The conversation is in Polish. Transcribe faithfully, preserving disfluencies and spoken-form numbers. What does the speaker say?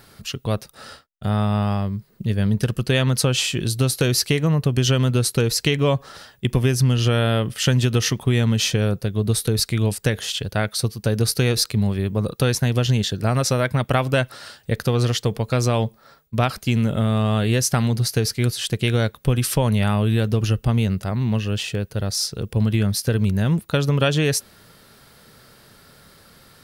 Na przykład, nie wiem, interpretujemy coś z Dostojewskiego, no to bierzemy Dostojewskiego i powiedzmy, że wszędzie doszukujemy się tego Dostojewskiego w tekście, tak? Co tutaj Dostojewski mówi, bo to jest najważniejsze dla nas, a tak naprawdę, jak to zresztą pokazał Bachtin, jest tam u Dostojewskiego coś takiego jak polifonia, o ile dobrze pamiętam, może się teraz pomyliłem z terminem, w każdym razie jest